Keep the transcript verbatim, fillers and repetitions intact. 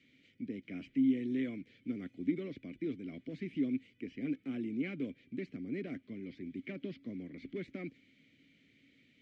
de Castilla y León. No han acudido los partidos de la oposición, que se han alineado de esta manera con los sindicatos como respuesta